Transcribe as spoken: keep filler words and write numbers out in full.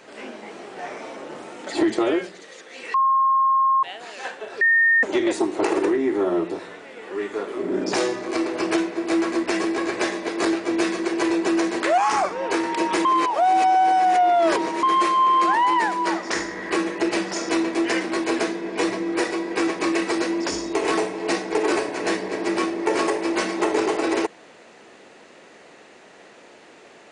You tired? Give me some fucking reverb. Reverb on this.